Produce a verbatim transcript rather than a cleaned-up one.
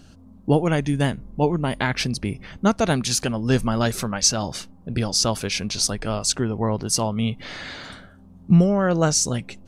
what would I do then? What would my actions be? Not that I'm just gonna live my life for myself and be all selfish and just like, oh, screw the world, it's all me. More or less like,